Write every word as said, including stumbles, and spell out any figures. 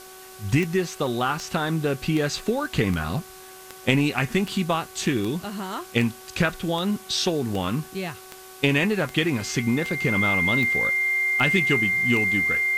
did this the last time the P S four came out, and he I think he bought two, uh-huh. and kept one, sold one, yeah, and ended up getting a significant amount of money for it. I think you'll be you'll do great.